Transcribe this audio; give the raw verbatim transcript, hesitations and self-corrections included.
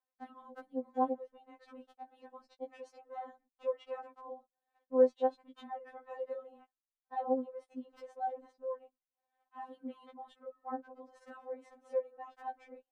I know that you thought with me next week and be the most interesting man, Georgiano Cole, who has just returned from Patagonia. I only received his letter this morning, having made most remarkable discoveries concerning that country.